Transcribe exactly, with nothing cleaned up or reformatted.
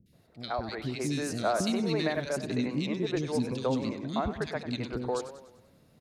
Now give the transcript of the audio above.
Outbreak cases uh, seemingly manifested in individuals indulging in unprotected intercourse